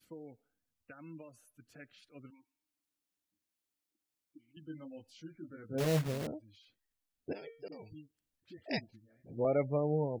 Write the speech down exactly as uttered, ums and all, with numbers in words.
von dem, was der Text oder ich liebe nochmal zurück über den Text ist. Agora vamos